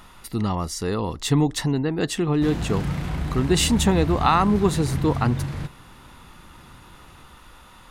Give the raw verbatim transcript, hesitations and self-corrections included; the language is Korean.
또 나왔어요. 제목 찾는데 며칠 걸렸죠. 그런데 신청해도 아무 곳에서도 안